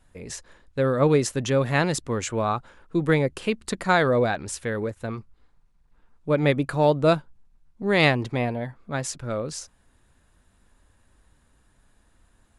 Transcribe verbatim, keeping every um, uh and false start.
There are always the Johannesbourgeois who bring a Cape to Cairo atmosphere with them. What may be called the Rand manner, I suppose.